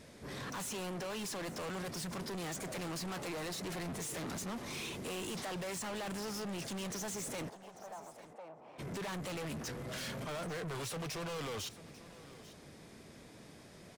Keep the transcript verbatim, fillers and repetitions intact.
haciendo y sobre todo los retos y oportunidades que tenemos en materia de los diferentes temas, ¿no? Eh, y tal vez hablar de esos dos mil quinientos asistentes durante el evento. Ahora, me gusta mucho uno de los